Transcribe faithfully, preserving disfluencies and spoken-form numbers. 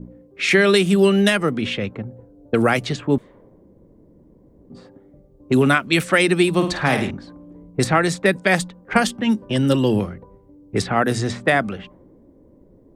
Surely he will never be shaken. The righteous will. He will not be afraid of evil tidings. His heart is steadfast, trusting in the Lord. His heart is established.